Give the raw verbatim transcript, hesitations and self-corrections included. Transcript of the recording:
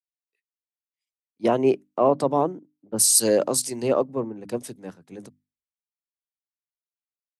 يعني آه طبعًا، بس قصدي إن هي أكبر من اللي كان في دماغك، اللي أنت